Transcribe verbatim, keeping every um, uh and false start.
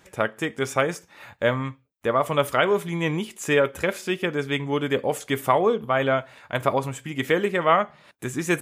Taktik. Das heißt, ähm, der war von der Freiwurflinie nicht sehr treffsicher, deswegen wurde der oft gefoult, weil er einfach aus dem Spiel gefährlicher war. Das ist jetzt